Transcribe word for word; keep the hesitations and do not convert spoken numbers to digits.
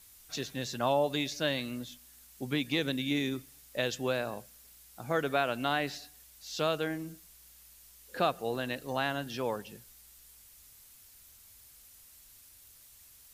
righteousness, and all these things will be given to you as well. I heard about a nice southern couple in Atlanta, Georgia.